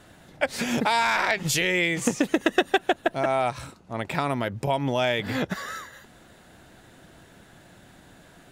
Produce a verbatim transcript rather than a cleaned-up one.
Ah, jeez. Uh, on account of my bum leg.